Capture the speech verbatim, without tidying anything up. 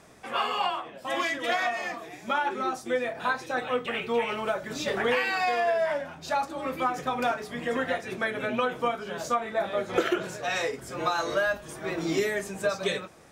Oh, we get it! Mad last minute, hashtag open the door and all that good shit. We're in the building. Shouts to all the fans coming out this weekend. We're getting to this main event. No further ado, Sonny left. Hey, to my left, it's been years since I've been